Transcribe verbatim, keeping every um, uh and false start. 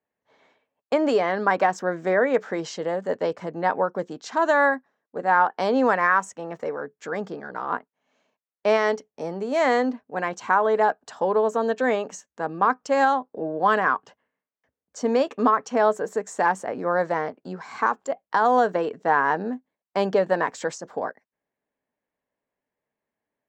In the end, my guests were very appreciative that they could network with each other without anyone asking if they were drinking or not. And in the end, when I tallied up totals on the drinks, the mocktail won out. To make mocktails a success at your event, you have to elevate them and give them extra support.